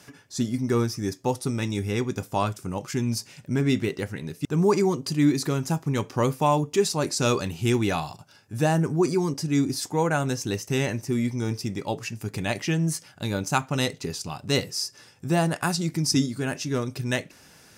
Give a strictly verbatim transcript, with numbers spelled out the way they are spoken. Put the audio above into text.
So you can go and see this bottom menu here with the five different options. It may be a bit different in the future. Then what you want to do is go and tap on your profile just like so, and here we are. Then what you want to do is scroll down this list here until you can go and see the option for connections and go and tap on it just like this. Then as you can see, you can actually go and connect